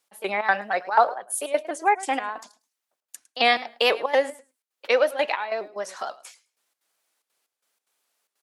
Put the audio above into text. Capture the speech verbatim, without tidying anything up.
messing around and like, well, let's see if this works or not. And it was, it was like I was hooked.